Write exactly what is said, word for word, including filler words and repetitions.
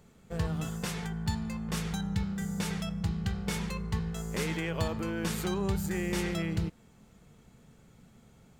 Et les robes osées.